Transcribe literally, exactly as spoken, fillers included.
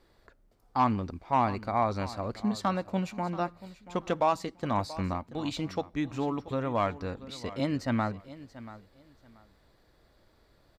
Anladım. Harika. Ağzına sağlık. Şimdi sen de konuşmanda çokça bahsettin aslında. Bu işin çok büyük zorlukları vardı. İşte en temel